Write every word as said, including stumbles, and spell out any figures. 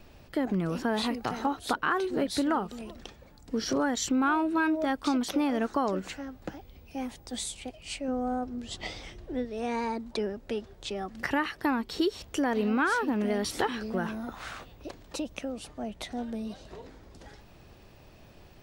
verkefni og það er hægt að hoppa alveg upp í loft. Og svo er smá vandi að komast niður á gólf. Krakkana kitlar í magann við að stökkva.